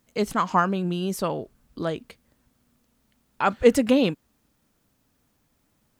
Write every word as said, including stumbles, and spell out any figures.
it's not harming me. So like, uh, it's a game.